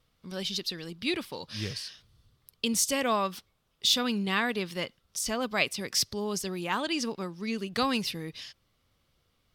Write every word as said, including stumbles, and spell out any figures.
relationships are really beautiful. Yes. Instead of showing narrative that celebrates or explores the realities of what we're really going through,